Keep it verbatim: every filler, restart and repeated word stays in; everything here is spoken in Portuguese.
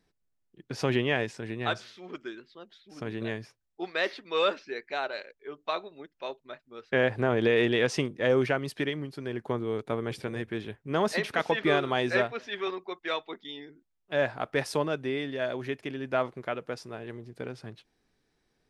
São geniais, são geniais. Absurdas, são absurdas, São cara. geniais. O Matt Mercer, cara, eu pago muito pau pro Matt Mercer. É, não, ele, é- ele, é, assim, é, eu já me inspirei muito nele quando eu tava mestrando R P G. Não assim É de ficar copiando, impossível, mas é a, impossível não copiar um pouquinho. é, a persona dele, a- o jeito que ele lidava com cada personagem é muito interessante.